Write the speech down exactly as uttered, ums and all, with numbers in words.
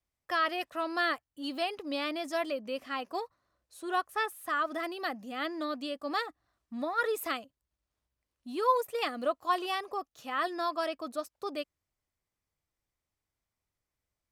कार्यक्रममा इभेन्ट म्यानेजरले देखाएको सुरक्षा सावधानीमा ध्यान नदिएकोमा म रिसाएँ। यो उसले हाम्रो कल्याणको ख्याल नगरेको जस्तो देख्छ।